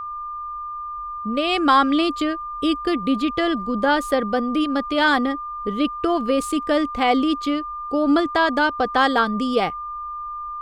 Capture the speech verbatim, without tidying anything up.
नेह् मामलें च, इक डिजिटल गुदा सरबंधी मतेआन रिक्टोवेसिकल थैली च कोमलता दा पता लांदी ऐ।